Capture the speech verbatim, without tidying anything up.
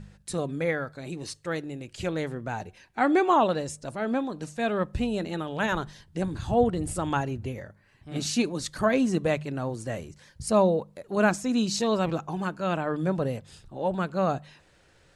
to America. He was threatening to kill everybody. I remember all of that stuff. I remember the federal pen in Atlanta, them holding somebody there. Hmm. And shit was crazy back in those days. So when I see these shows, I be like, oh, my God, I remember that. Oh, my God.